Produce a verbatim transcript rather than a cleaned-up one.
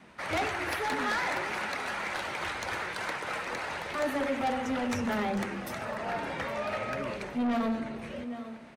Thank you so much. How's everybody doing tonight? You know,